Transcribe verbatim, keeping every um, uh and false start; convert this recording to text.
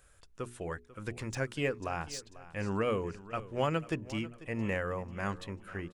the fork of the Kentucky at last, and rode up one of the deep and narrow mountain creeks.